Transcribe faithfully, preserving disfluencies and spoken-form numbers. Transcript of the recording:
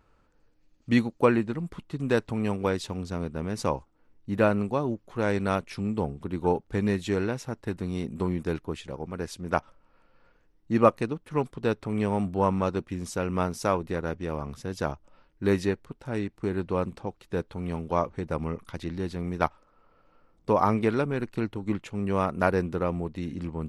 미국 관리들은 푸틴 대통령과의 정상회담에서 이란과 우크라이나, 중동 그리고 베네수엘라 사태 등이 논의될 것이라고 말했습니다. 이 밖에도 트럼프 대통령은 무함마드 빈 살만 사우디아라비아 왕세자, 레제프 타이프 에르도안 터키 대통령과 회담을 가질 예정입니다. 또 앙겔라 메르켈 독일 총리와 나렌드라 모디 일본